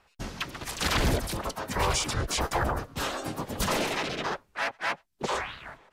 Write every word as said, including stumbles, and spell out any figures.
First